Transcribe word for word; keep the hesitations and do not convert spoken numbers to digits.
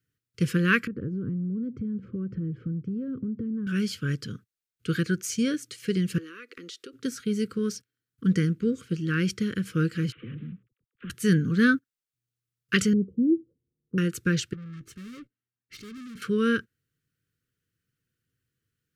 Der Verlag hat also einen monetären Vorteil von dir und deiner Reichweite. Du reduzierst für den Verlag ein Stück des Risikos und dein Buch wird leichter erfolgreich werden. Macht Sinn, oder? Alternativ, als Beispiel Nummer zwei, stell dir vor,